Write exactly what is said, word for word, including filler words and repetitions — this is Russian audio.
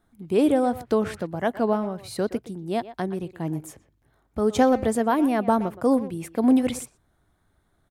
верила в то, что Барак Обама все-таки не американец. Получал образование Обама в Колумбийском университете.